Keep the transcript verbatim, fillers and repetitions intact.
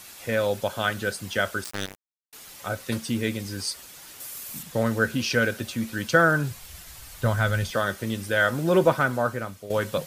Hill behind Justin Jefferson. I think T. Higgins is going where he should at the two three turn. Don't have any strong opinions there. I'm a little behind market on Boyd, but